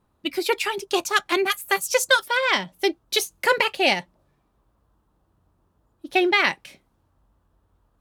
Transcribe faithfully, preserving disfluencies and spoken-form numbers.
because you're trying to get up, and that's that's just not fair. So just come back here. He came back.